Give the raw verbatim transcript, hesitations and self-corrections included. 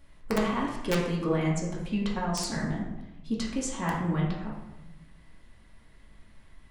With a half-guilty glance at the futile sermon, he took his hat and went out.